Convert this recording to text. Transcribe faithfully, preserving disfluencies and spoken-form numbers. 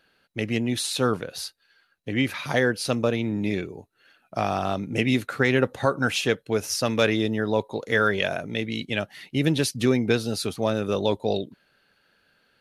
maybe a new service. Maybe you've hired somebody new. Um, maybe you've created a partnership with somebody in your local area. Maybe, you know, even just doing business with one of the local